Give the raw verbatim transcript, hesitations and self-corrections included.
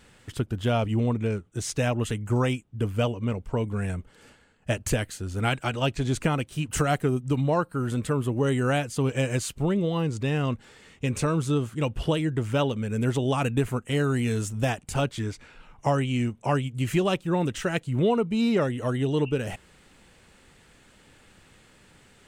took the job, you wanted to establish a great developmental program at Texas. And I'd, I'd like to just kind of keep track of the markers in terms of where you're at. So as spring winds down, in terms of, you know, player development, and there's a lot of different areas that touches, are you, are you, do you feel like you're on the track you want to be? Or are you, are you a little bit ahead?